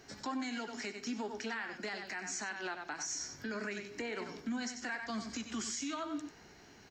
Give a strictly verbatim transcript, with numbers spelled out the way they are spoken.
con el objetivo claro de alcanzar la paz. Lo reitero, nuestra Constitución